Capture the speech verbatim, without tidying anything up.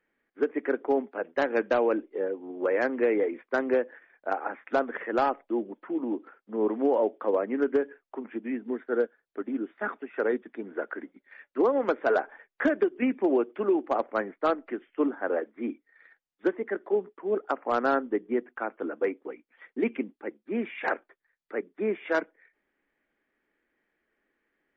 زه فکر کوم په دغه ډول وینګه یا ایستنګه اصلا خلاف دغو ټولو نورمو او قوانینو ده کوم چې دوی زموږ سره په ډیرو سختو شرایطو کې امضا کړي دي. دویمه مسله، که د دوی په وتلو په افغانستان کې صلح راځي، زه فکر کوم ټول افغانان د دې کار ته لبیک وایي، لیکن په دې شرط په دې شرط